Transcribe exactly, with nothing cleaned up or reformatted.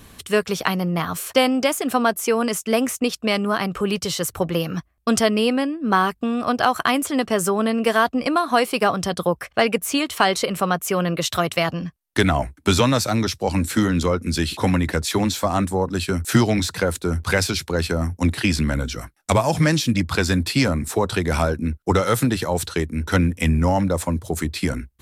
wirklich einen Nerv. Denn Desinformation ist längst nicht mehr nur ein politisches Problem. Unternehmen, Marken und auch einzelne Personen geraten immer häufiger unter Druck, weil gezielt falsche Informationen gestreut werden. Genau. Besonders angesprochen fühlen sollten sich Kommunikationsverantwortliche, Führungskräfte, Pressesprecher und Krisenmanager. Aber auch Menschen, die präsentieren, Vorträge halten oder öffentlich auftreten, können enorm davon profitieren.